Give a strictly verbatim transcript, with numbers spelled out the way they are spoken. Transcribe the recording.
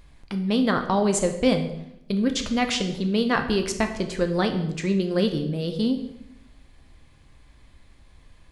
and may not always have been, in which connection he may not be expected to enlighten the dreaming lady, may he?